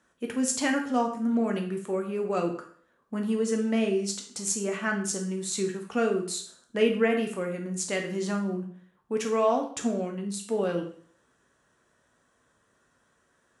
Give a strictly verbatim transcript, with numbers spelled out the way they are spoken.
It was ten o'clock in the morning before he awoke, when he was amazed to see a handsome new suit of clothes laid ready for him instead of his own, which were all torn and spoiled.